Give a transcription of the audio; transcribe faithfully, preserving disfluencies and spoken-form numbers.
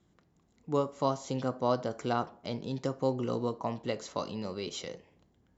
Workforce Singapore The Club and Interpol Global Complex For Innovation